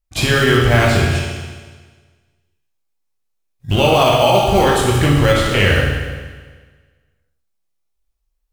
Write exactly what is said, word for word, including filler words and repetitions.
Interior passage. Blow out all ports with compressed air.